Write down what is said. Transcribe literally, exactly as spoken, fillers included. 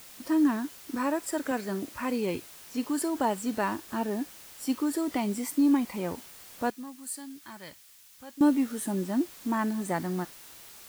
बिथाङा भारत सोरखारजों फारियै जिगुजौ बाजिबा आरो जिगुजौ दाइनजिस्नि मायथाइयाव पद्म भूषण आरो पद्म विभूषणजों मान होजादोंमोन।